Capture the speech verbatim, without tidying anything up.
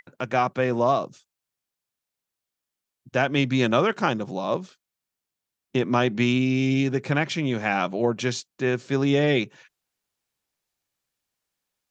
agape love. That may be another kind of love. It might be the connection you have, or just uh, philia.